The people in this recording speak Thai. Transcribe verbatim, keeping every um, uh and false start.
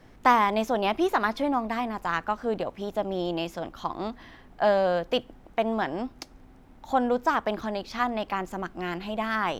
แต่ในส่วนนี้พี่สามารถช่วยน้องได้นะจ๊ะก็คือเดี๋ยวพี่จะมีในส่วนของเอ่อติดเป็นเหมือนคนรู้จักเป็นคอนเนคชันในการสมัครงานให้ได้